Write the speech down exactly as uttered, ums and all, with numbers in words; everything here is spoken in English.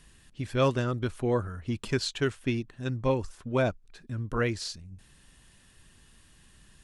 He fell down before her. He kissed her feet, and both wept, embracing.